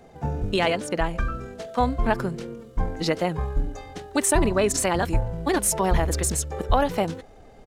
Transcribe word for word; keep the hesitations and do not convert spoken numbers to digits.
I else did I. Home raccoon. Je t'aime. With so many ways to say I love you, why not spoil her this Christmas with Aura Femme?